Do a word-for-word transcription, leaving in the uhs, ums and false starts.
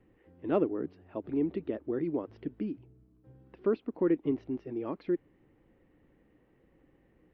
In other words, helping him to get where he wants to be. The first recorded instance in the Oxford